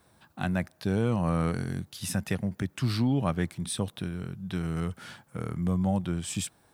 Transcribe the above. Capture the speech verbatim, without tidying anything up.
un acteur euh, qui s'interrompait toujours avec une sorte de euh, moment de suspense